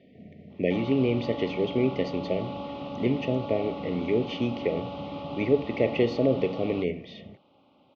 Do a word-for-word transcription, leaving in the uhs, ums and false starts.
By using names such as Rosemary Tessenson, Lim Chong Pang, and Yeo Chee Kiong, we hope to capture some of the common names.